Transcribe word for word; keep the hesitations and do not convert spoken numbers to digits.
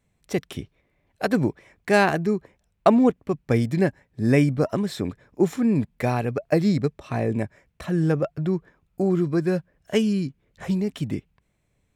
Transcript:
ꯆꯠꯈꯤ ꯑꯗꯨꯕꯨ ꯀꯥ ꯑꯗꯨ ꯑꯃꯣꯠꯄ ꯄꯩꯗꯨꯅ ꯂꯩꯕ ꯑꯃꯁꯨꯡ ꯎꯐꯨꯟ ꯀꯥꯔꯕ ꯑꯔꯤꯕ ꯐꯥꯏꯜꯅ ꯊꯜꯂꯕ ꯑꯗꯨ ꯎꯔꯨꯕꯗ ꯑꯩ ꯍꯩꯅꯈꯤꯗꯦ꯫